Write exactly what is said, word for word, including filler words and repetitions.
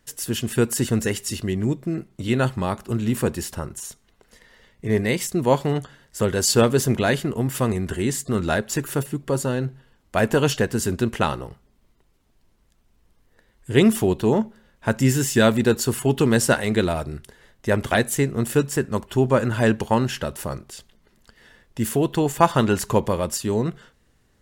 zwischen vierzig und sechzig Minuten, je nach Markt- und Lieferdistanz. In den nächsten Wochen soll der Service im gleichen Umfang in Dresden und Leipzig verfügbar sein, weitere Städte sind in Planung. Ringfoto hat dieses Jahr wieder zur Fotomesse eingeladen, die am dreizehnten und vierzehnten Oktober in Heilbronn stattfand. Die Foto-Fachhandelskooperation